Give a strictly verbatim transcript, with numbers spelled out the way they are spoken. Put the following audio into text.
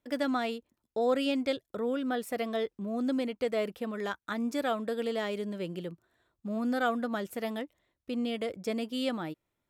പരമ്പരാഗതമായി oriental rule മത്സരങ്ങൾ മൂന്ന് മിനിറ്റ് ദൈർഘ്യമുള്ള അഞ്ച് റൗണ്ടുകളിലായിരുന്നുവെങ്കിലും മൂന്ന് റൗണ്ട് മത്സരങ്ങൾ പിന്നീട് ജനകീയമായി.